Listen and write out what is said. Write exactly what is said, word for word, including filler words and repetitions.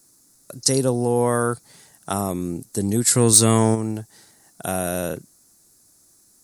Datalore, um, the Neutral Zone, uh,